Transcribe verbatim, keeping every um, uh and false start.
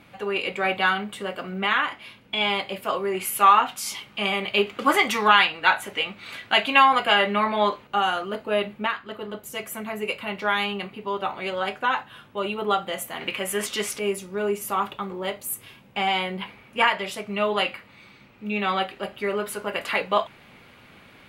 The way it dried down to like a matte, and it felt really soft, and it wasn't drying. That's the thing. Like, you know, like a normal uh, liquid, matte liquid lipstick, sometimes they get kind of drying and people don't really like that. Well, you would love this then, because this just stays really soft on the lips, and yeah, there's like no like, you know, like like your lips look like a tight bow.